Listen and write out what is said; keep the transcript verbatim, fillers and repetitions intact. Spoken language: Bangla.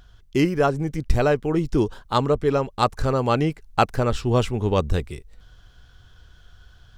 এই রাজনীতির ঠেলায় পড়েই তো আমরা পেলাম আধখানা মানিক, আধখানা সুভাষ মুখোপাধ্যায়কে